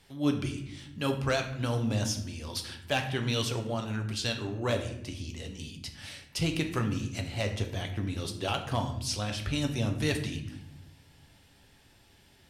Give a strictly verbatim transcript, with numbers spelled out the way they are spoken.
Would be. No prep, no mess meals. Factor meals are one hundred percent ready to heat and eat. Take it from me and head to factor meals dot com slash Pantheon fifty